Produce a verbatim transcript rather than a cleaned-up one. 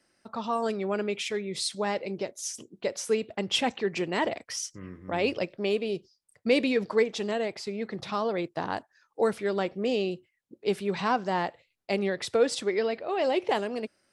alcohol and you want to make sure you sweat and get, get sleep and check your genetics, mm-hmm. right? Like maybe, maybe you have great genetics, so you can tolerate that. Or if you're like me, if you have that and you're exposed to it, you're like, oh, I like that. I'm going to